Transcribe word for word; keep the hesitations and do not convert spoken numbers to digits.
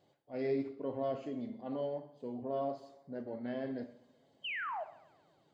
a jejich prohlášením ano, souhlas nebo ne, ne